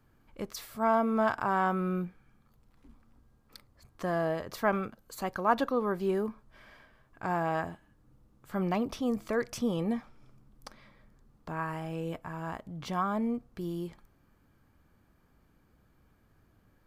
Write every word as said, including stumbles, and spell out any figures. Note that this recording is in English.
It's from um, the it's from Psychological Review uh, from nineteen thirteen by uh, John B.